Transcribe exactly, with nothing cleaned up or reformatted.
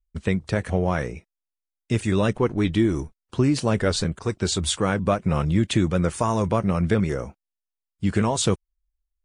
Think Tech Hawaii. If you like what we do, please like us and click the subscribe button on YouTube and the follow button on Vimeo. You can also